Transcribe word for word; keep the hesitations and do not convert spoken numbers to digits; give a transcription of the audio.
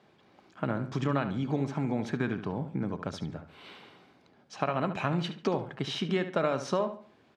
하는 부지런한 이공삼공 세대들도 있는 것 같습니다. 살아가는 방식도 이렇게 시기에 따라서